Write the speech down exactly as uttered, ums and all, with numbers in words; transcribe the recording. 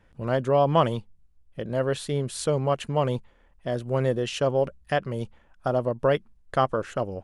When I draw money, it never seems so much money as when it is shoveled at me out of a bright copper shovel.